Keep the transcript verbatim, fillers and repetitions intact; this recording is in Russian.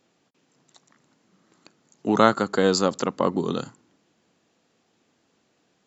ура какая завтра погода